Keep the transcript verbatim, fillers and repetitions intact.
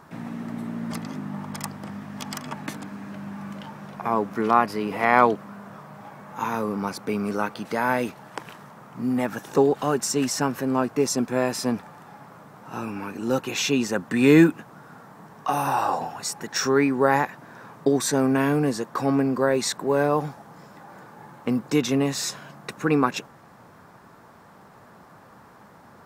Oh, bloody hell. Oh, it must be me lucky day. Never thought I'd see something like this in person. Oh my, look at she's a beaut. Oh, it's the tree rat, also known as a common grey squirrel. Indigenous to pretty much